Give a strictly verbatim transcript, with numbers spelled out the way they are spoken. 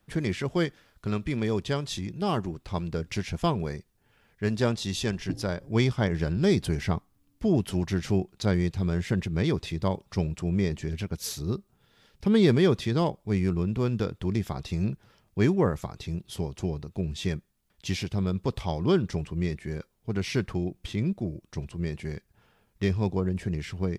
却理事会可能并没有将其纳入他们的支持范围，仍将其限制在危害人类罪上。不足之处在于他们甚至没有提到种族灭绝这个词，他们也没有提到位于伦敦的独立法庭维吾尔法庭所做的贡献。即使他们不讨论种族灭绝或者试图评估种族灭绝，联合国人权理事会